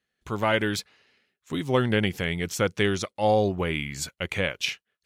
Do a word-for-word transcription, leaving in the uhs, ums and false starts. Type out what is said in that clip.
Providers, if we've learned anything, it's that there's always a catch.